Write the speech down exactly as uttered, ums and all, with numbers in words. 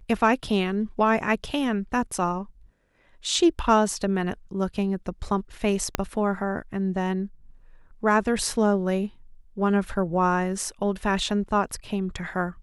If I can, why, I can, that's all." She paused a minute, looking at the plump face before her, and then, rather slowly, one of her wise, old-fashioned thoughts came to her.